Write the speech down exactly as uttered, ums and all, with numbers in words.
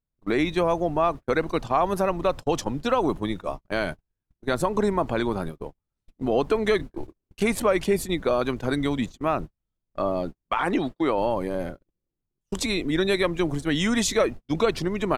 레이저하고 막 별의별 걸 다 하는 사람보다 더 젊더라고요 보니까. 예. 그냥 선크림만 바르고 다녀도 뭐 어떤 게 케이스 바이 케이스니까 좀 다른 경우도 있지만 어, 많이 웃고요. 예. 솔직히 이런 얘기하면 좀 그렇지만 이유리 씨가 눈가에 주름이 좀